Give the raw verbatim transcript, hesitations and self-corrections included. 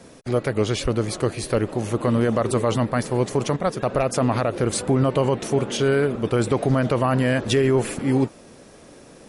Dlatego, że środowisko historyków wykonuje bardzo ważną państwowo-twórczą pracę. Ta praca ma charakter wspólnotowo-twórczy, bo to jest dokumentowanie dziejów i